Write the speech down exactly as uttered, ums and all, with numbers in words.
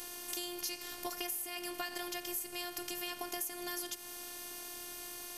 quente, porque segue um padrão de aquecimento que vem acontecendo nas últimas